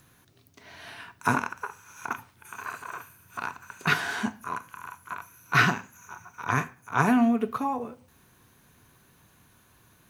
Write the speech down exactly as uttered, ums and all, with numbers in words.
I, I, I, I, I don't know what to call it.